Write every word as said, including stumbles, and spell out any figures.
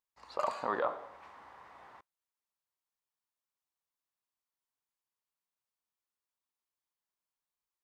So here we go.